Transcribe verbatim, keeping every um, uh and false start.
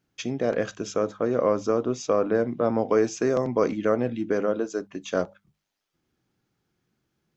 چین در اقتصادهای آزاد و سالم و مقایسه آن با ایران لیبرال ضد چپ